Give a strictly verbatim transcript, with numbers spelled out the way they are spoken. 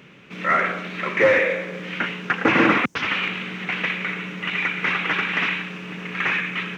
Right. Okay.